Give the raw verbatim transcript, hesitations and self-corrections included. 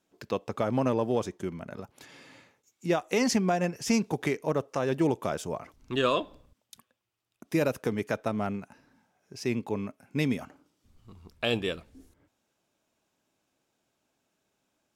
totta kai monella vuosikymmenellä. Ja ensimmäinen sinkkukin odottaa jo julkaisuaan. Joo. Tiedätkö, mikä tämän sinkun nimi on? En tiedä.